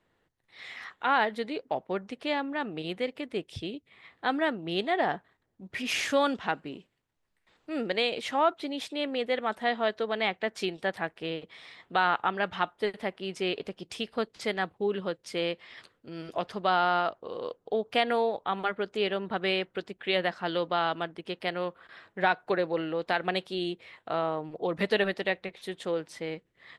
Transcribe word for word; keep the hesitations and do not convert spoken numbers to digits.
আর যদি অপরদিকে আমরা মেয়েদেরকে দেখি, আমরা মেয়েরা ভীষণ ভাবি। হুম, মানে সব জিনিস নিয়ে মেয়েদের মাথায় হয়তো মানে একটা চিন্তা থাকে, বা আমরা ভাবতে থাকি যে এটা কি ঠিক হচ্ছে না ভুল হচ্ছে, উম, অথবা ও ও কেন আমার প্রতি এরম ভাবে প্রতিক্রিয়া দেখালো, বা আমার দিকে কেন রাগ করে বলল, তার মানে কি আম, ওর ভেতরে ভেতরে একটা কিছু চলছে।